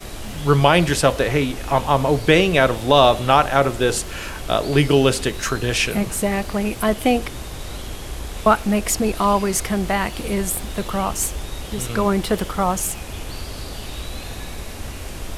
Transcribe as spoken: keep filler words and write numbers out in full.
remind yourself that, hey, I'm, I'm obeying out of love, not out of this uh, legalistic tradition. Exactly. I think what makes me always come back is the cross, is mm-hmm. going to the cross.